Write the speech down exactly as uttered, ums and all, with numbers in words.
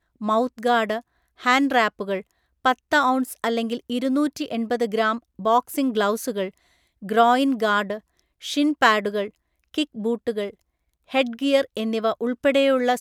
mouth guard, hand റാപ്പുകൾ, പത്ത് ounce അല്ലെങ്കിൽ ഇരുന്നൂറ്റിഎൺപത് gram boxing ഗ്ലൗസുകൾ, groin guard, shin പാഡുകൾ, കിക്ക് ബൂട്ടുകൾ, ഹെഡ്ഗിയർ എന്നിവ ഉൾപ്പെടെയുള്ള